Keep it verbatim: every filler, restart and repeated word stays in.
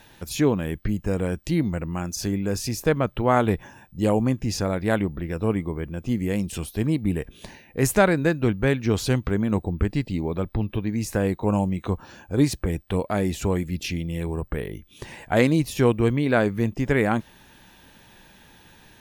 Peter Timmermans, il sistema attuale di aumenti salariali obbligatori governativi è insostenibile e sta rendendo il Belgio sempre meno competitivo dal punto di vista economico rispetto ai suoi vicini europei. A inizio duemilaventitré anche